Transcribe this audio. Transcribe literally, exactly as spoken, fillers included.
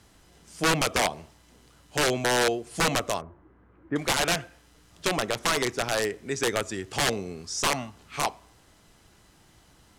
formadon， 毫無 formadon。點解呢？中文嘅翻譯就係呢四個字同心合。